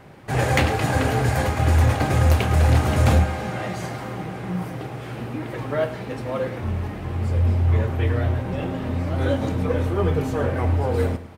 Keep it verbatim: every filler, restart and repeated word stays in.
Nice. Take a breath, get some water. So we have a big run. I was really concerned how poor we are.